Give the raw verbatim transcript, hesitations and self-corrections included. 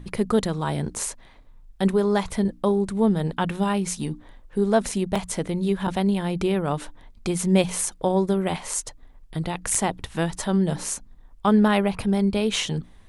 Make a good alliance, and will let an old woman advise you, who loves you better than you have any idea of. Dismiss all the rest, and accept Vertumnus, on my recommendation.